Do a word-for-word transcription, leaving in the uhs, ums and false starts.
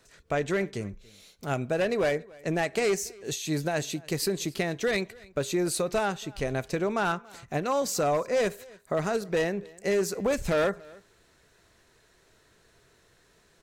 by drinking. Um, but anyway, in that case, she's not. She since she can't drink, but she is sotah, she can't have terumah. And also, if her husband is with her